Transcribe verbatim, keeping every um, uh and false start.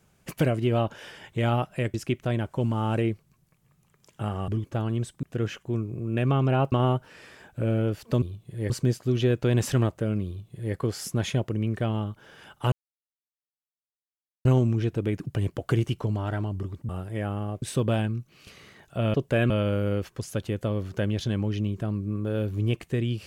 pravdivá. Já, jak vždycky ptají na komáry a brutálním způsobem trošku nemám rád, má v tom jako smyslu, že to je nesrovnatelný jako s našimi podmínkami. Ano, můžete být úplně pokrytý komárama, brutma. Já způsobem to téma v podstatě je to téměř nemožný. Tam v některých